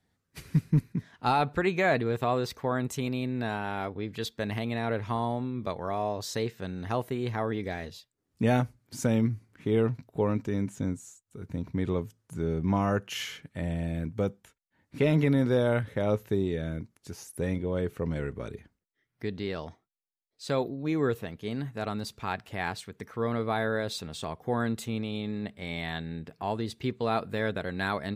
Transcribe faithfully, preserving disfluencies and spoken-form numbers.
uh, pretty good. With all this quarantining, uh, we've just been hanging out at home, but we're all safe and healthy. How are you guys? Yeah, same here. Quarantined since, I think, middle of the March, and but hanging in there, healthy, and just staying away from everybody. Good deal. So we were thinking that on this podcast, with the coronavirus and us all quarantining and all these people out there that are now entering